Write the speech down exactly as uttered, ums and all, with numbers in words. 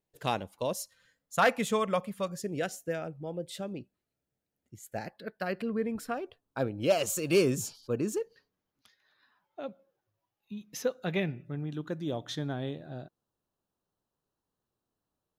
Khan, of course. Sai Kishore, Lockie Ferguson, Yash Dayal, Mohammad Shami. Is that a title-winning side? I mean, yes, it is. But is it? Uh, so, again, when we look at the auction, I... Uh,